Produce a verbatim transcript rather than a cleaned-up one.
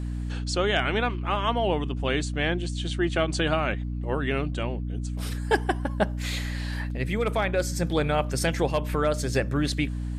So yeah, I mean, I'm I'm all over the place, man. Just just reach out and say hi, or you know, don't. It's fine. And if you want to find us, simple enough. The central hub for us is at brew speak